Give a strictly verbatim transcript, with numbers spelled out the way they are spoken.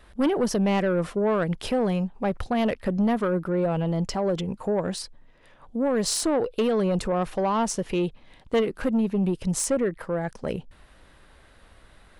When it was a matter of war and killing, my planet could never agree on an intelligent course. War is so alien to our philosophy that it couldn't even be considered correctly.